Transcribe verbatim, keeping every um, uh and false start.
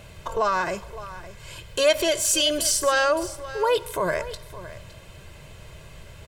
Why? If it seems slow, wait for it.